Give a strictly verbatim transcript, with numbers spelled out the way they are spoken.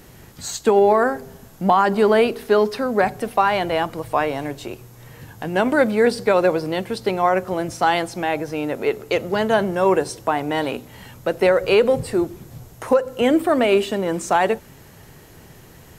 store, modulate, filter, rectify, and amplify energy. A number of years ago, there was an interesting article in Science magazine. It, it, it went unnoticed by many, but they're able to put information inside a